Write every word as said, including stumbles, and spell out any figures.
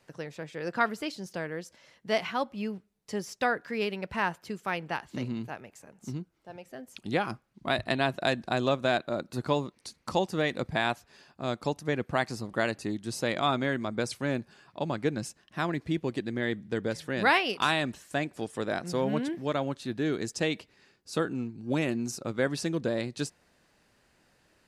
the clear structure, the conversation starters that help you to start creating a path to find that thing. Mm-hmm. If that makes sense. Mm-hmm. That makes sense. Yeah. Right. And I, I, I love that uh, to, cul- to cultivate a path, uh, cultivate a practice of gratitude. Just say, oh, I married my best friend. Oh my goodness. How many people get to marry their best friend? Right. I am thankful for that. Mm-hmm. So I want you, what I want you to do is take certain wins of every single day. Just